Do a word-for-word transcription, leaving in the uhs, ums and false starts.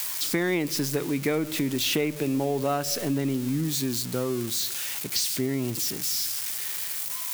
experiences that we go to to shape and mold us, and then he uses those experiences.